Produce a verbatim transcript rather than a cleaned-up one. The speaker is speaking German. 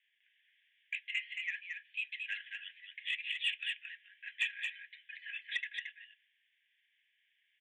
Geschichte schreiben, anscheinend, was er sich ganz will.